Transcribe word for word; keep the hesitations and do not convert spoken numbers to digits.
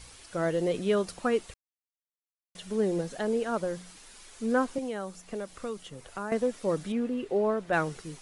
garden it yields quite such bloom as any other. Nothing else can approach it, either for beauty or bounty.